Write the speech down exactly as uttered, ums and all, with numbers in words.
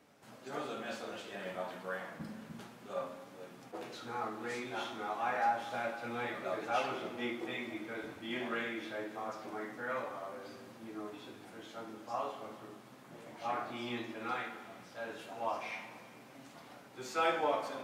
There was a misunderstanding about the grant. The, the it's not raised. Now, I asked that tonight because that was a big thing because being raised, I talked to Mike Farrell about it. And, you know, he said the first time the files went through. Talked to Ian tonight. That is flush. The sidewalks in